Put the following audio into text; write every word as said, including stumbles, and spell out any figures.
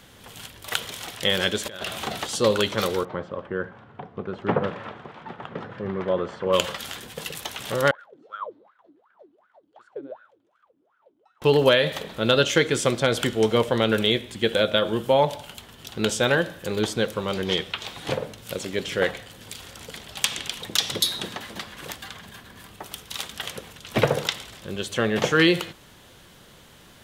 And I just gotta slowly kind of work myself here with this root hook. Remove all this soil. Alright. Just gonna pull away. Another trick is sometimes people will go from underneath to get that, that root ball in the center and loosen it from underneath. That's a good trick. And just turn your tree.